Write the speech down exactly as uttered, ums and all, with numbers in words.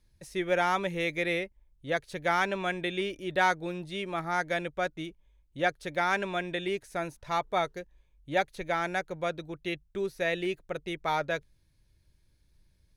शिवराम हेगड़े यक्षगान मंडली इडागुंजी महागणपति यक्षगान मंडलीक संस्थापक, यक्षगानक बदगुटिट्टु शैलीक प्रतिपादक।